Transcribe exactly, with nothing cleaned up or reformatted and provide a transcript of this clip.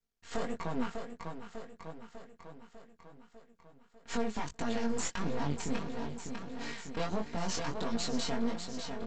Förekomma, förekomma, förekomma, förekomma, förekomma, förekomma. Författarens anmärkning. Jag hoppas att de som känner, som känner